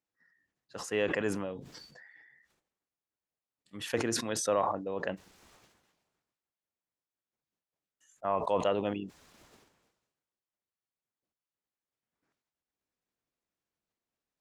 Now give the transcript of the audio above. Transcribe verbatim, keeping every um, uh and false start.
شخصيه كاريزما قوي. مش فاكر اسمه ايه الصراحه، اللي هو كان اه القوه بتاعته جميل.